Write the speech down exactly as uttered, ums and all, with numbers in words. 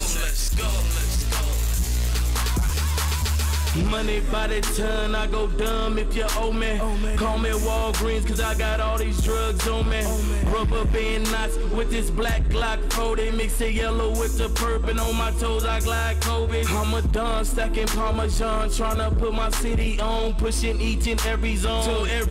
let's go, let's go. Money by the ton, I go dumb if you owe me. Call me Walgreens cause I got all these drugs on me. Rubber band knots with this black Glock forty. Mix the yellow with the purple, on my toes I glide Kobe. I'm a Don stacking Parmesan, tryna put my city on, pushing each and every zone.